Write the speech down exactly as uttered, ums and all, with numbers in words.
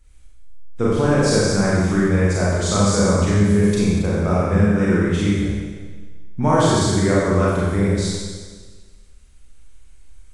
The planet sets ninety-three minutes after sunset on June fifteenth and about a minute later each evening. Mars is to the upper left of Venus.